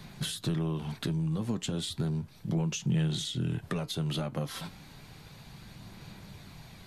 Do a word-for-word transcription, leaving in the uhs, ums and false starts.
w stylu tym nowoczesnym, łącznie z placem zabaw.